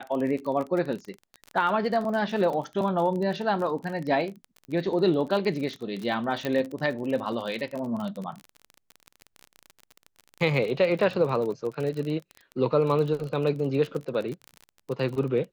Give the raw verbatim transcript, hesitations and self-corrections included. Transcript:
Already cover করে ফেলছি। তা আমার যেটা মনে হয় আসলে অষ্টম আর নবম দিন আসলে আমরা ওখানে যাই, যে হচ্ছে ওদের লোকালকে জিজ্ঞেস করি যে আমরা আসলে কোথায় ঘুরলে ভালো হয়। এটা কেমন মনে হয় তোমার? হ্যাঁ হ্যাঁ, এটা এটা আসলে ভালো বলছো। ওখানে যদি লোকাল মানুষজনকে আমরা একদিন জিজ্ঞেস করতে পারি কোথায় ঘুরবে,